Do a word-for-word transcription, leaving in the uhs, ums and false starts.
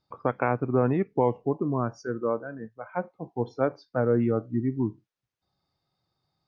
و قدردانی بازخورد موثر دادنه و حتی فرصت برای یادگیری بود.